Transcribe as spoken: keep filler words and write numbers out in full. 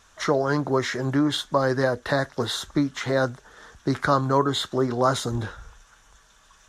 Actual anguish induced by that tactless speech had become noticeably lessened.